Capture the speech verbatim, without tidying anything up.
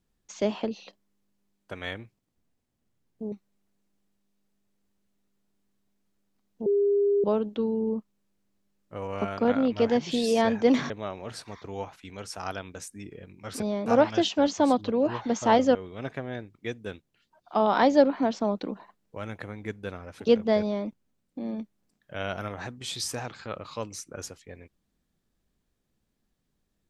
الساحل. تمام. برضو هو أنا فكرني ما كده في بحبش ايه الساحل، عندنا. في م- مرسى مطروح، في مرسى علم، بس دي مرسى يعني ما علم روحتش مشتى، مرسى مرسى مطروح مطروح بس عايزة أروح. أوي، وأنا كمان جدا. اه عايزة اروح مرسى مطروح وأنا كمان جدا على فكرة جدا بجد. يعني. مم. آه، أنا ما بحبش الساحل خ- خالص للأسف يعني.